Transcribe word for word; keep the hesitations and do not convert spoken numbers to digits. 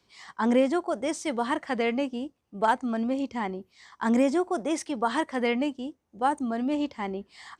अंग्रेजों को देश से बाहर खदेड़ने की बात मन में ही ठानी। अंग्रेजों को देश के बाहर खदेड़ने की बात मन में ही ठानी।